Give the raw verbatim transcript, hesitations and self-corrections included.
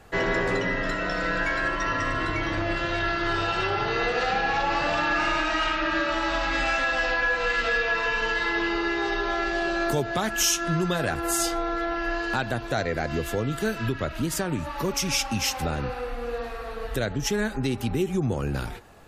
Copaci numărați. Adaptare radiofonică după piesa lui Kocsis István. Traducerea de Tiberiu Molnar.